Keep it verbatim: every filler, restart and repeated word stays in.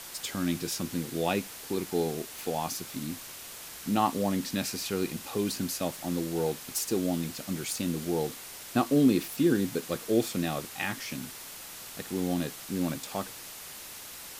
turning to something like political philosophy, not wanting to necessarily impose himself on the world, but still wanting to understand the world, not only of theory, but like also now of action. Like we want to we want to talk